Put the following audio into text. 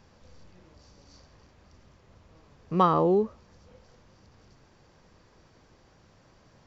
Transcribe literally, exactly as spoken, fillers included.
мау